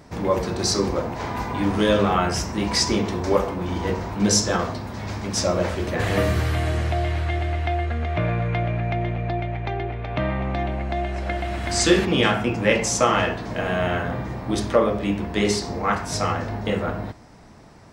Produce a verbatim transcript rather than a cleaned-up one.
Walter De Silva, you realise the extent of what we had missed out in South Africa. Certainly I think that side uh, was probably the best white side ever.